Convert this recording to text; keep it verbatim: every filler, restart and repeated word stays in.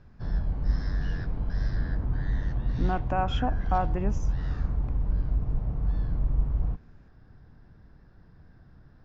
Наташа адрес.